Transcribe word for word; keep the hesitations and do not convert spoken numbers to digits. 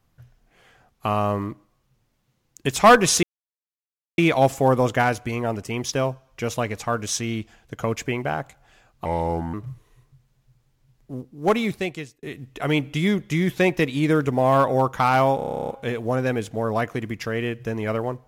Um, it's hard to see all four of those guys being on the team still, just like it's hard to see the coach being back. Um, what do you think is, I mean, do you, do you think that either DeMar or Kyle, one of them is more likely to be traded than the other one?